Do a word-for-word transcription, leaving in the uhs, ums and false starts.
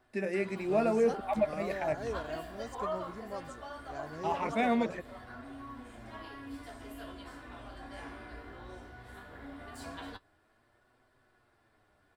طلع يجري ما ولا وقف بالظبط، عمل ما اي هو حاجه. ايوه، يعني في ناس كانوا موجودين منظر. يعني اه هي حرفيا هم اصلا. تح-